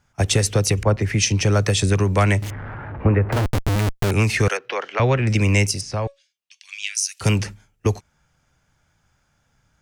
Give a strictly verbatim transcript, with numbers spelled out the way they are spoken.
Acea situație poate fi și în celelalte așezări urbane unde traficul înfiorător la orele dimineții sau după amiază când locul